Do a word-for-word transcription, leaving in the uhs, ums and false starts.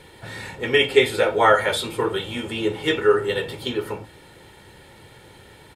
In many cases, that wire has some sort of a U V inhibitor in it to keep it from